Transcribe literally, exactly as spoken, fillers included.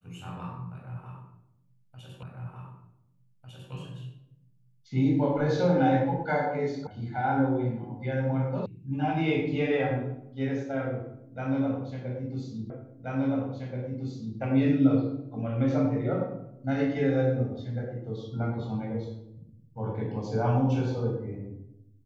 se usaban para esas cosas. Sí, por eso en la época que es aquí Halloween o Día de Muertos, nadie quiere, and- quiere estar dando en adopción gatitos y dando en adopción gatitos y también los, como el mes anterior, nadie quiere dar en adopción gatitos blancos o negros porque pues se da mucho eso de que